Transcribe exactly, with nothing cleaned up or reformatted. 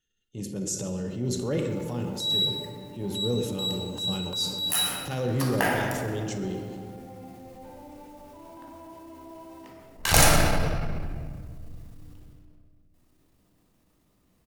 He's been stellar. He was great in the finals, too. He was really phenomenal in the finals. Tyler Herro back from injury.